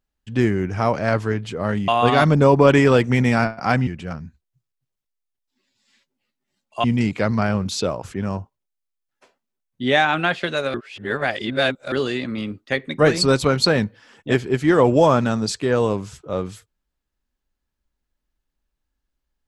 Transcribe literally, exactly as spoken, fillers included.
dude? How average are you? Uh, like I'm a nobody, like meaning I, I'm you, John. Uh, Unique. I'm my own self, you know? Yeah, I'm not sure that you're right. You bet, really, I mean, technically. Right, so that's what I'm saying. Yeah. If if you're a one on the scale of of